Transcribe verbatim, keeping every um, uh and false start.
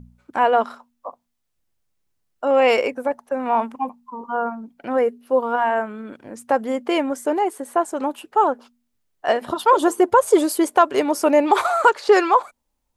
Alors, ouais, exactement. Bon, pour, euh, ouais, pour euh, stabilité émotionnelle, c'est ça ce dont tu parles. Euh, franchement, je sais pas si je suis stable émotionnellement actuellement.